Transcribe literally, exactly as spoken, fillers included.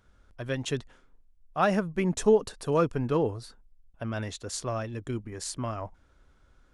I ventured. "I have been taught to open doors." I managed a sly, lugubrious smile.